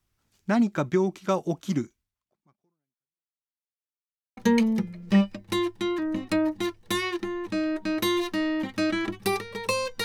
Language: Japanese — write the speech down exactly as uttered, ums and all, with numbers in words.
何か病気が起きる。